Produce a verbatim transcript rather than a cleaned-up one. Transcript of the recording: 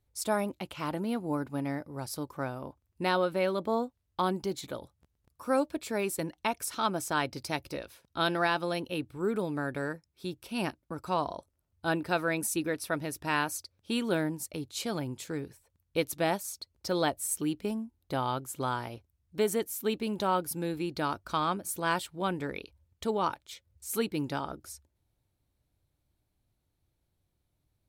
starring Academy Award winner Russell Crowe. Now available on digital. Crowe portrays an ex-homicide detective, unraveling a brutal murder he can't recall. Uncovering secrets from his past, he learns a chilling truth. It's best to let sleeping dogs lie. Visit sleepingdogsmovie.com slash Wondery to watch Sleeping Dogs.